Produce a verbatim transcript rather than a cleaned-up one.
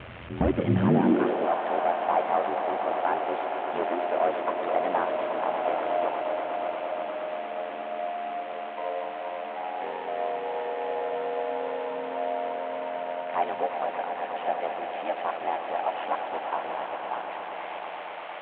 Heute in Halle am achten Oktober zweitausendfünfundzwanzig. Hier sind für euch aktuelle Nachrichten aus der Region. Keine Hochhäuser, stattdessen vier Fachmärkte auf Schlachthof Areal.